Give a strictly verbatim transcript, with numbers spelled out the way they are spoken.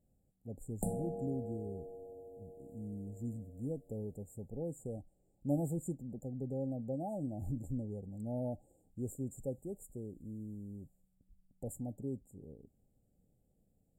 вообще живут люди, и жизнь в гетто, это все прочее. Но оно звучит как бы довольно банально, наверное, но если читать тексты и посмотреть